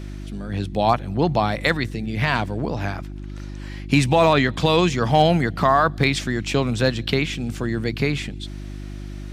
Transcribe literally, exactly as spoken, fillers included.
customer has bought and will buy everything you have or will have. He's bought all your clothes, your home, your car, pays for your children's education, for your vacations.